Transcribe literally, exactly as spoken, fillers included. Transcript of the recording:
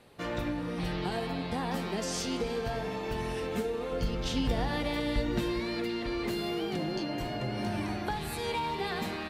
あんたなしでは酔いきられん忘れな